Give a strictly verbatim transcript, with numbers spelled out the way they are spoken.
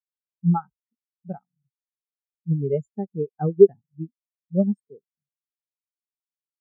Mac Brown. Non mi resta che augurarvi buon ascolto.